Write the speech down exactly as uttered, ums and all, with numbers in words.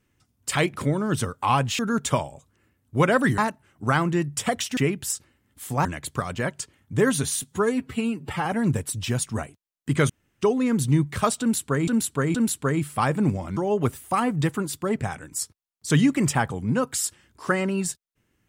Tight corners or odd short or tall. Whatever you're at, rounded, texture, shapes, flat. Next project, there's a spray paint pattern that's just right. Because Rust-Oleum's new Custom Spray Spray Spray five in one roll with five different spray patterns. So you can tackle nooks, crannies,